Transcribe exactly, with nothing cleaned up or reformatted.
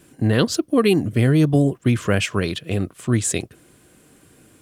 now supporting variable refresh rate and FreeSync.